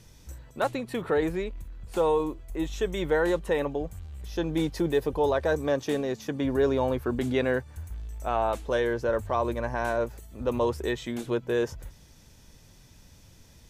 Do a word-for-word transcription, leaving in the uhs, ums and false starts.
Nothing too crazy, so it should be very obtainable. It shouldn't be too difficult. Like I mentioned, it should be really only for beginner uh, players that are probably going to have the most issues with this.